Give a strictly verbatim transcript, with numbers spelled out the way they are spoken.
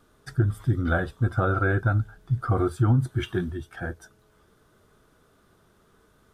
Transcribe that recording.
günstigen Leichtmetallrädern die Korrosionsbeständigkeit.